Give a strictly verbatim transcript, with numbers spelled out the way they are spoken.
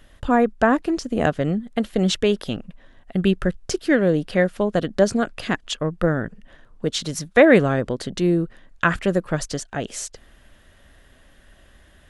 Pie back into the oven and finish baking, and be particularly careful that it does not catch or burn, which it is very liable to do after the crust is iced.